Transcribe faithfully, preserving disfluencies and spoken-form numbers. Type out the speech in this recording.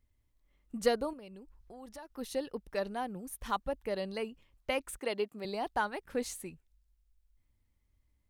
ਜਦੋਂ ਮੈਨੂੰ ਊਰਜਾ ਕੁਸ਼ਲ ਉਪਕਰਨਾਂ ਨੂੰ ਸਥਾਪਤ ਕਰਨ ਲਈ ਟੈਕਸ ਕ੍ਰੈਡਿਟ ਮਿਲਿਆ ਤਾਂ ਮੈਂ ਖੁਸ਼ ਸੀ।